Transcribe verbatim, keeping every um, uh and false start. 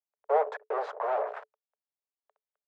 What is grief?